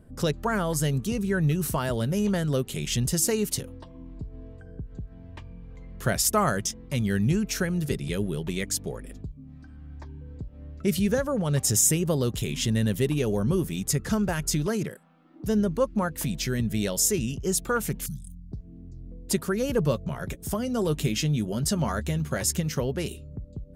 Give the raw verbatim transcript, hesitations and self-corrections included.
Click Browse and give your new file a name and location to save to. Press Start, and your new trimmed video will be exported. If you've ever wanted to save a location in a video or movie to come back to later, then the bookmark feature in V L C is perfect for you. To create a bookmark, find the location you want to mark and press control B.